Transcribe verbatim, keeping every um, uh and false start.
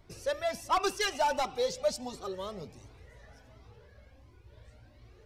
इसमें सबसे ज्यादा पेशकश मुसलमान होती है।